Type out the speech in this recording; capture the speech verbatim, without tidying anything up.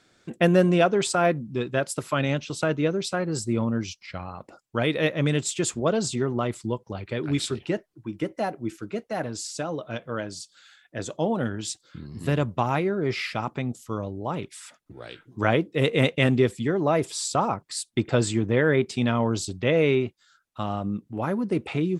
And then the other side, that's the financial side. The other side is the owner's job, right? I, I mean, it's just, what does your life look like? I, we forget, we get that, we forget that as sell or as, as owners, mm-hmm. that a buyer is shopping for a life, right? Right. And if your life sucks because you're there eighteen hours a day, um, why would they pay you